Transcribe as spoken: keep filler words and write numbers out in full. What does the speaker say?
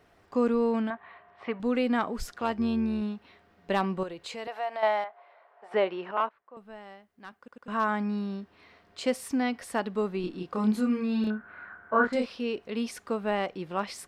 korun, cibuli na uskladnění, brambory červené, zelí hlávkové na krhání, česnek sadbový i konzumní, ořechy lískové i vlašské,